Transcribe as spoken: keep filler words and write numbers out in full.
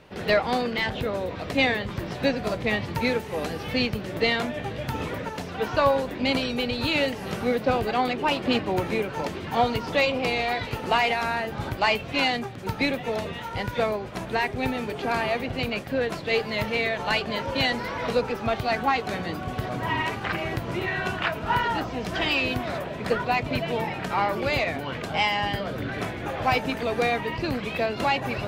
Their own natural appearance, physical appearance is beautiful and it's pleasing to them. For so many, many years, we were told that only white people were beautiful. Only straight hair, light eyes, light skin was beautiful. And so black women would try everything they could, straighten their hair, lighten their skin, to look as much like white women. This has changed because black people are aware, and white people are aware of it too, because white people